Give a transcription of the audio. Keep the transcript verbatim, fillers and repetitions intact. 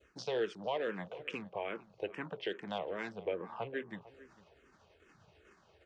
Since there is water in a cooking pot, the temperature cannot rise above one hundred degrees.